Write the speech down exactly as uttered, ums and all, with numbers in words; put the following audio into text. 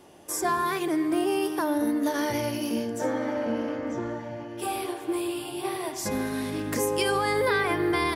Sign a neon light. Give me a sign. 'Cause you and I are meant